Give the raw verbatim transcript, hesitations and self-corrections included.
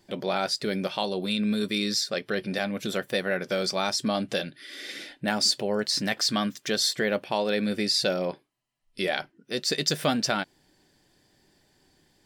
a blast doing the Halloween movies, like breaking down which was our favorite out of those last month, and now sports. Next month, just straight up holiday movies. So yeah, it's it's a fun time.